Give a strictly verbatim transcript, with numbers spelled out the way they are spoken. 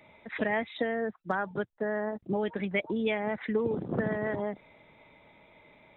فراش، ضابط، مواد غذائيه، فلوس،